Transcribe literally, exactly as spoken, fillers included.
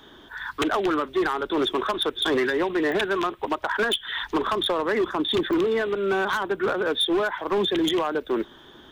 من اول ما بدينا على تونس من خمسة وتسعين الى يومنا هذا ما طحناش من خمسة وأربعين خمسين بالمئة من عدد السواح الروس اللي يجوا على تونس.